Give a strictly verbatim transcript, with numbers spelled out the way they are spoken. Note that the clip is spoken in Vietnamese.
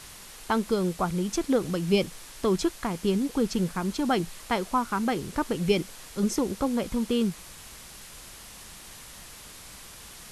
tăng cường quản lý chất lượng bệnh viện, tổ chức cải tiến quy trình khám chữa bệnh tại khoa khám bệnh các bệnh viện, ứng dụng công nghệ thông tin,